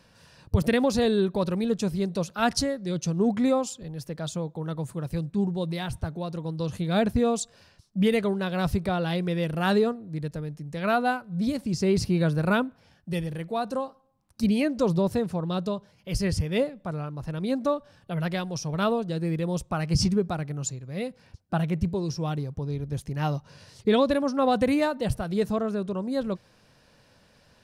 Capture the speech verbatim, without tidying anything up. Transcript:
Pues tenemos el cuatro mil ochocientos H de ocho núcleos, en este caso con una configuración turbo de hasta cuatro coma dos gigahercios. Viene con una gráfica, la A M D Radeon, directamente integrada, dieciséis gigas de RAM, D D R cuatro, quinientos doce en formato S S D para el almacenamiento. La verdad que vamos sobrados, ya te diremos para qué sirve, para qué no sirve, ¿eh? Para qué tipo de usuario puede ir destinado. Y luego tenemos una batería de hasta diez horas de autonomía, es lo